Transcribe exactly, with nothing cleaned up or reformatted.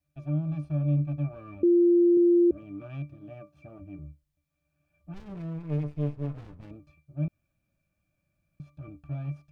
His only son into the world, we might live through him. We know if he were went, when on Christ